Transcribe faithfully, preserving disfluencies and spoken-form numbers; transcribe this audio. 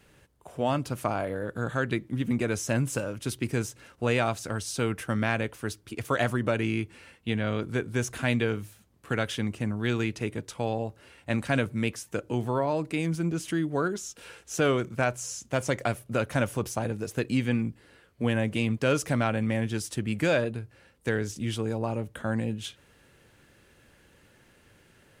quantify or, or hard to even get a sense of, just because layoffs are so traumatic for for everybody. You know, that this kind of production can really take a toll and kind of makes the overall games industry worse. So that's that's like a, the kind of flip side of this, that even when a game does come out and manages to be good, there's usually a lot of carnage.